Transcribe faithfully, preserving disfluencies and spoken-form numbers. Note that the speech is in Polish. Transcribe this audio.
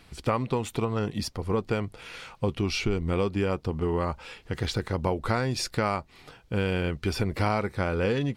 w tamtą stronę i z powrotem. Otóż melodia to była jakaś taka bałkańska e, piosenkarka Eleni